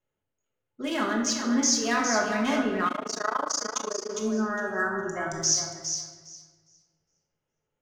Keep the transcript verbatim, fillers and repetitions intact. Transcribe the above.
Leon's from the Sierra Vernetti novels are all situated in or around Venice.